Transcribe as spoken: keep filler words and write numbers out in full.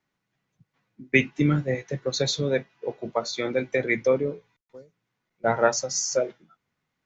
Víctima de este proceso de ocupación del territorio fue la raza selknam.